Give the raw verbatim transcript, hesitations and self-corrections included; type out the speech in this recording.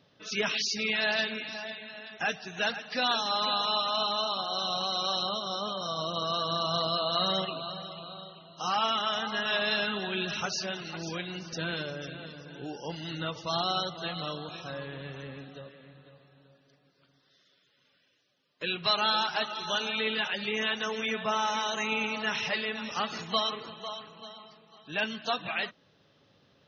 يا حسين أتذكر أنا والحسن وانت وأمنا فاطمة وحيدر، البراءة تظلل علينا ويبارينا حلم أخضر لن طبعد